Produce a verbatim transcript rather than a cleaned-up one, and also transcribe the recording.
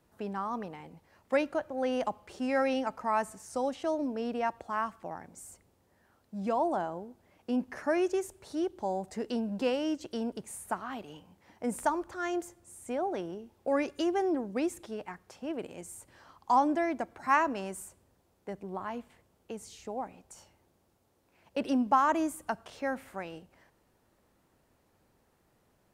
phenomenon, frequently appearing across social media platforms. YOLO encourages people to engage in exciting and sometimes silly or even risky activities under the premise that life is short. It embodies a carefree,